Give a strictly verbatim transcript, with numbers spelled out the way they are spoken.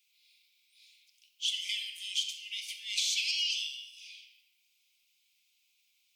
So here in verse twenty-three, so